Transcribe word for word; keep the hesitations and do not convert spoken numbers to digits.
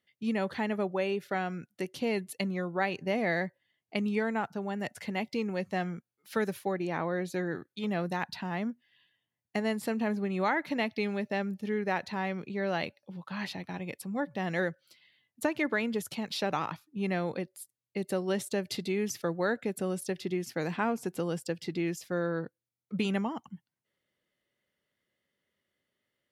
you know, kind of away from the kids and you're right there and you're not the one that's connecting with them for the forty hours or, you know, that time. And then sometimes when you are connecting with them through that time, you're like, well, gosh, I got to get some work done. Or it's like your brain just can't shut off. You know, it's, it's a list of to-dos for work. It's a list of to-dos for the house. It's a list of to-dos for being a mom.